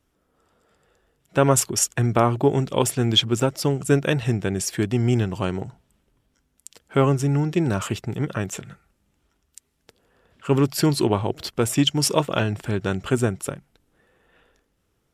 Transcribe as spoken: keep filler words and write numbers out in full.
Damaskus, Embargo und ausländische Besatzung sind ein Hindernis für die Minenräumung. Hören Sie nun die Nachrichten im Einzelnen. Revolutionsoberhaupt Basij muss auf allen Feldern präsent sein.